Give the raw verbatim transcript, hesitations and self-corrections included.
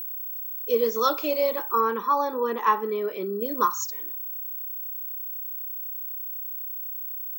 It is located on Hollinwood Avenue in New Moston.